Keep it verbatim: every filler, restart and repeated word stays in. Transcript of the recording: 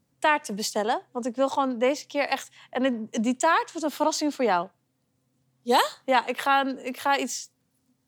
taart te bestellen. Want ik wil gewoon deze keer echt... En die taart wordt een verrassing voor jou. Ja? Ja, ik ga, ik ga iets